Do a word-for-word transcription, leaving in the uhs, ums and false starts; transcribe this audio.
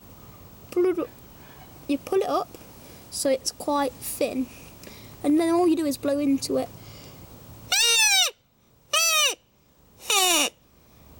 pull it, you pull it up so it's quite thin, and then all you do is blow into it.